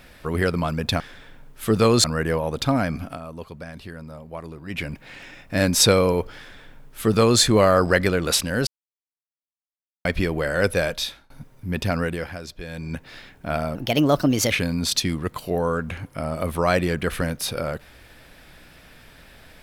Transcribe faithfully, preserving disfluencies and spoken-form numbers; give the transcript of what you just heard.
We hear them on Midtown. For those on radio all the time, uh, local band here in the Waterloo region. And so for those who are regular listeners, you might be aware that Midtown Radio has been uh, getting local musicians to record uh, a variety of different uh,